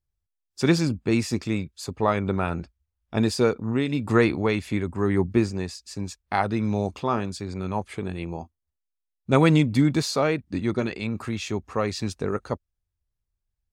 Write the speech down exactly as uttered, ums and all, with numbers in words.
So this is basically supply and demand. And it's a really great way for you to grow your business since adding more clients isn't an option anymore. Now, when you do decide that you're going to increase your prices, there are a couple